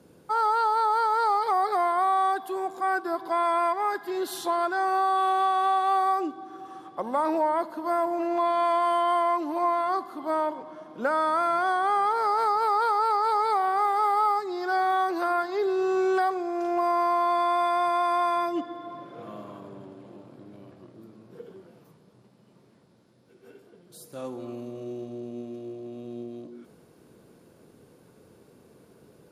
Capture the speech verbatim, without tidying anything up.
قد قامت الصلاة الله أكبر الله أكبر لا إله إلا الله. استووا